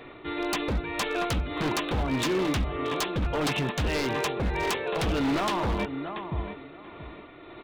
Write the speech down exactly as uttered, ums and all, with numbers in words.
Hooked on you, all you can say, all along.